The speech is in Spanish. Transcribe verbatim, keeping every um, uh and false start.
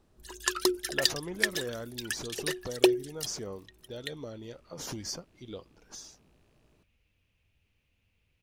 La familia real inició su peregrinación de Alemania a Suiza y Londres.